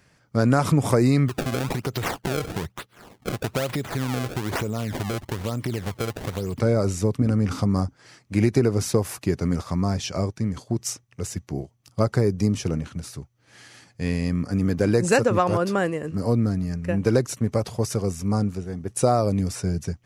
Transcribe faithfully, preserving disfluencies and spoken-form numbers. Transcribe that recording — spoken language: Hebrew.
ואנחנו חיים בפילנטי קטסטרופות. כתבתי את חימי מלך ירושלים, שבו התכוונתי לבטל את חוויותיי העזות מן המלחמה. גיליתי לבסוף כי את המלחמה השארתי מחוץ לסיפור. רק העדים שלה נכנסו. אני מדלג זה דבר מפת, מאוד מעניין. מאוד מעניין. כן. אני מדלג קצת מפת חוסר הזמן, וזה בצער אני עושה את זה.